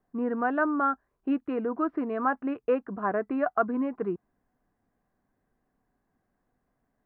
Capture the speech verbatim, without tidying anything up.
निर्मलम्मा ही तेलुगू सिनेमांतली एक भारतीय अभिनेत्री.